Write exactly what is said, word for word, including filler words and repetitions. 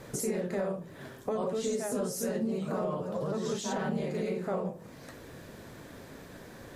Cirkev, odpúšťaj svetníkov, odpúšťanie griechov.